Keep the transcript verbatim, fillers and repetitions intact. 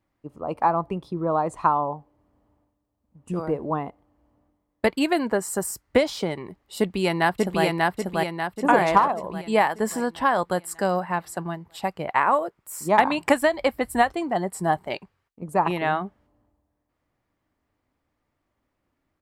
Like, I don't think he realized how deep sure. it went. But even the suspicion should be enough should to be like, enough to be like, enough to. This is a child. Like, yeah, this is a child. Let's go have someone check it out. Yeah. I mean, because then if it's nothing, then it's nothing. Exactly. You know.